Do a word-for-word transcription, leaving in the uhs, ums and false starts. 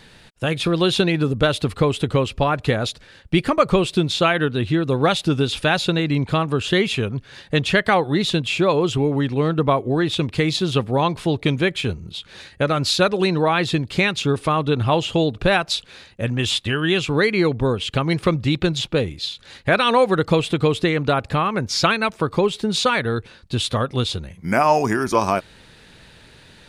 Thanks for listening to the Best of Coast to Coast podcast. Become a Coast Insider to hear the rest of this fascinating conversation and check out recent shows where we learned about worrisome cases of wrongful convictions, an unsettling rise in cancer found in household pets, and mysterious radio bursts coming from deep in space. Head on over to coast to coast a m dot com and sign up for Coast Insider to start listening. Now here's a high...